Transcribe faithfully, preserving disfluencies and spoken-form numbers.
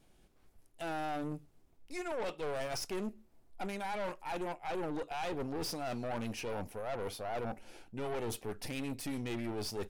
Um, you know what they're asking. I mean, I don't, I don't, I don't, I haven't listened to that morning show in forever, so I don't know what it was pertaining to. Maybe it was like